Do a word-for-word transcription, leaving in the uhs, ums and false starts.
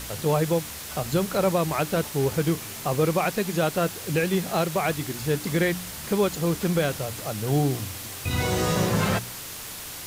ተዋሂቦም ኣብዞም ቀረባ መዓልታት ክውሕዱ ኣብ ኣርባዕተ ግዛታት ልዕሊ ኣርባዓ ዲግሪ ሴንቲግሬድ ክበጽሑ ትንበያታት ኣለዉ